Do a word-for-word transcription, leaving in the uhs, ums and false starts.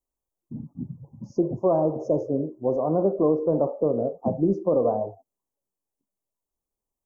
Siegfried Sassoon was another close friend of Turner, at least for a while.